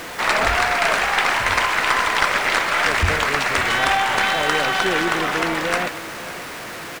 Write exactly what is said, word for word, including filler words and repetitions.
Oh, yeah, sure, you can believe that.